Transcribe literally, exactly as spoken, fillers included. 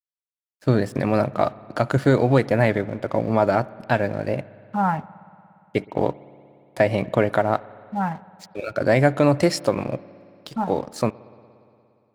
そうですね、もうなんか、楽譜覚えてない部分とかもまだああるので、はい。結構大変これから、はい。しかもなんか大学のテストも結はい。構そ